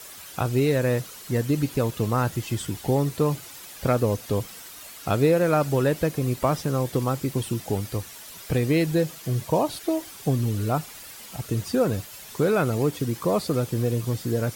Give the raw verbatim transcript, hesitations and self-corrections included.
avere gli addebiti automatici sul conto, tradotto, avere la bolletta che mi passa in automatico sul conto, prevede un costo o nulla? Attenzione, quella è una voce di costo da tenere in considerazione.